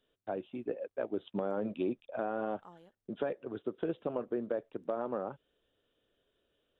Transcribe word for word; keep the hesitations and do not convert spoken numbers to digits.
Casey. That, that was my own gig. Uh, oh, yep. In fact, it was the first time I'd been back to Barmera